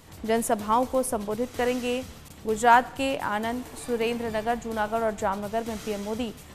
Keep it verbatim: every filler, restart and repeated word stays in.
जनसभाओं को संबोधित करेंगे। गुजरात के आनंद, सुरेंद्र नगर, जूनागढ़ और जामनगर में पीएम मोदी